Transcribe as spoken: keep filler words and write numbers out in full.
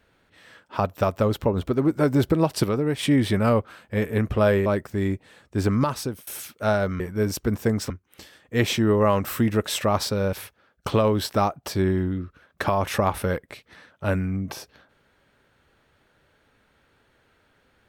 had had those problems. But there, there's been lots of other issues, you know, in, in play. Like the there's a massive um, there's been things some issue around Friedrichstrasse, closed that to car traffic, and